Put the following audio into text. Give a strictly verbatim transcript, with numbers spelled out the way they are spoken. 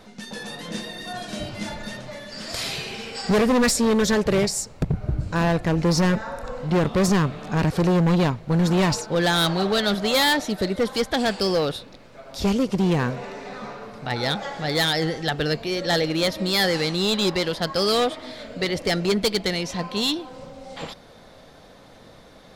I ara tenim així nosaltres a la alcaldesa de Orpesa, Araceli de Moya. Buenos días. Hola, muy buenos días y felices fiestas a todos. ¡Qué alegría! Vaya, vaya, la verdad es que la alegría es mía de venir y veros a todos, ver este ambiente que tenéis aquí.